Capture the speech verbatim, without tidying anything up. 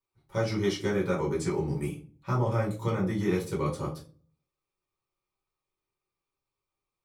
پژوهشگر روابط عمومی، هماهنگ کننده ارتباطات